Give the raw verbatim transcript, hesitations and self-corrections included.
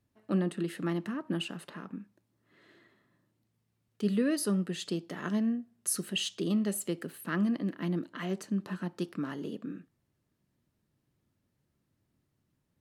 und natürlich für meine Partnerschaft haben. Die Lösung besteht darin, zu verstehen, dass wir gefangen in einem alten Paradigma leben.